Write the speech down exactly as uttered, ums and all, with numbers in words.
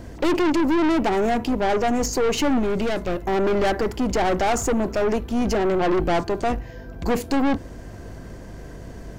एक इंटरव्यू में दानिया की वालिदा ने सोशल मीडिया पर आमिर लियाकत की जायदाद से मुतल्लिक की जाने वाली बातों पर गुफ्तगू